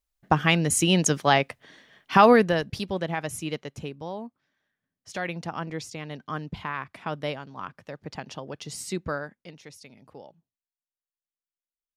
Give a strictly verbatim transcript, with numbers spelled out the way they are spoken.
behind the scenes of like, how are the people that have a seat at the table starting to understand and unpack how they unlock their potential, which is super interesting and cool.